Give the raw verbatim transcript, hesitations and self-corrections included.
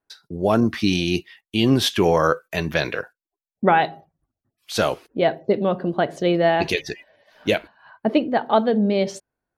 one P in-store and vendor. Right. So. Yeah, a bit more complexity there. It gets it. Yeah. I think the other miss